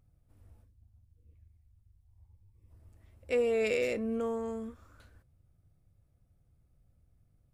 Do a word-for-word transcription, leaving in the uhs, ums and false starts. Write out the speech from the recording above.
Eh, no.